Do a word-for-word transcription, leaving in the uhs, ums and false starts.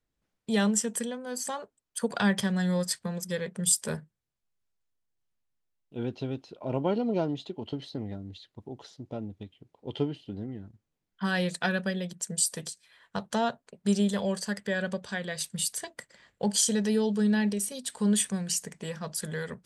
Yanlış hatırlamıyorsam çok erkenden yola çıkmamız gerekmişti. Evet, evet. Arabayla mı gelmiştik, otobüsle mi gelmiştik? Bak o kısım bende pek yok. Otobüstü değil mi ya? Hayır, arabayla gitmiştik. Hatta biriyle ortak bir araba paylaşmıştık. O kişiyle de yol boyu neredeyse hiç konuşmamıştık diye hatırlıyorum.